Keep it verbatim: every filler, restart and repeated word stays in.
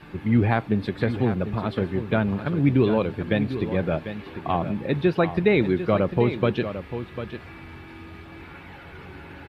if you have been successful in the past, or if you've done, I mean, we do a lot of events together. Um, just like today, we've got a post-budget